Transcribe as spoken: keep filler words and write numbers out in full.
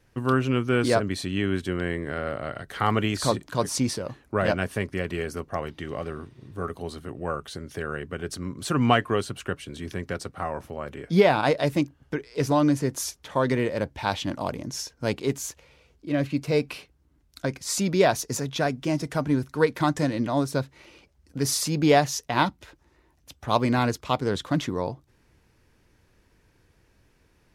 version of this. Yep. N B C U is doing a, a comedy it's called, called C I S O, right? Yep. And I think the idea is they'll probably do other verticals if it works in theory. But it's sort of micro subscriptions. You think that's a powerful idea? Yeah, I, I think, but as long as it's targeted at a passionate audience, like it's, you know, if you take like C B S is a gigantic company with great content and all this stuff. The C B S app, it's probably not as popular as Crunchyroll.